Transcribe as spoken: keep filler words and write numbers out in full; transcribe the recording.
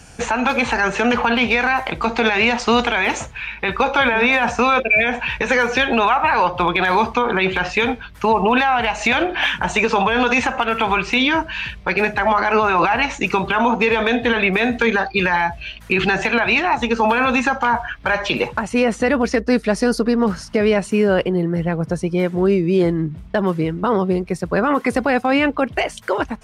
pensando que esa canción de Juan Luis Guerra, El costo de la vida sube otra vez, el costo de la vida sube otra vez, esa canción no va para agosto, porque en agosto la inflación tuvo nula variación, así que son buenas noticias para nuestros bolsillos, para quienes estamos a cargo de hogares y compramos diariamente el alimento y la y la y financiar la vida, así que son buenas noticias para, para Chile. Así es, cero por ciento de inflación supimos que había sido en el mes de agosto, así que muy bien, estamos bien, vamos bien, que se puede, vamos que se puede. Fabián Cortés, ¿cómo estás?